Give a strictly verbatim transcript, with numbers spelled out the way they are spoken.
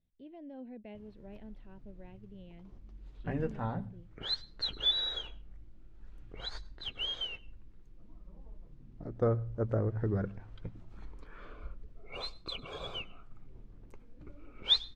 Even though her bed was right on top of Raggedy Ann, I need a tie. Eu tô, eu tô agora.